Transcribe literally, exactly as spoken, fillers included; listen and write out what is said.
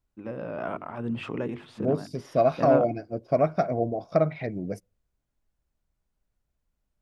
لا عادل مش قليل في السينما بص يعني. الصراحة، يعني أنا وأنا اتفرجت هو مؤخرا حلو، بس